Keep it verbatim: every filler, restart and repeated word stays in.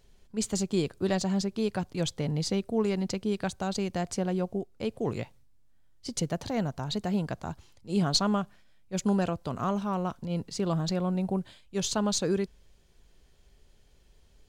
Mistä se kiika? Yleensähän se kiikat, jos tennis ei kulje, niin se kiikastaa siitä, että siellä joku ei kulje. Sitten sitä treenataan, sitä hinkataan. Niin ihan sama, jos numerot on alhaalla, niin silloinhan siellä on, niin kun, jos samassa yrityksessä